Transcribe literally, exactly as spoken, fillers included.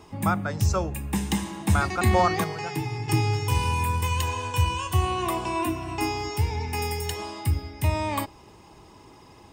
bát đánh sâu màng carbon nha mọi người nhé.